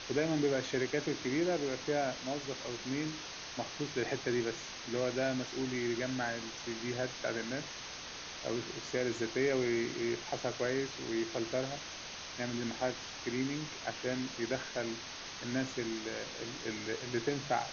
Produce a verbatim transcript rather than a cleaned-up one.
ودايما بيبقى الشركات الكبيرة بيبقى فيها موظف أو اتنين مخصوص للحتة دي، بس اللي هو ده مسؤول يجمع السيفيهات بتاعت الناس أو السير الذاتية ويفحصها كويس ويفلترها، يعمل لمرحلة سكريننج عشان يدخل الناس اللي, اللي تنفع